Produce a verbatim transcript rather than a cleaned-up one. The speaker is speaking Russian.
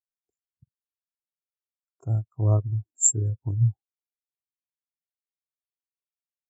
Так, ладно, все, я понял.